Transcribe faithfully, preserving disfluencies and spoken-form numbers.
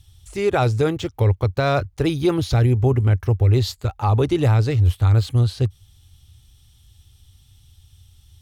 تی رازدٲنۍ چھےٚ کولکتہ، ترٛیٚیِم ساروِی بوٚڑ میٹروپولس تہٕ آبٲدی لحاظہٕ ہندوستانس منٛز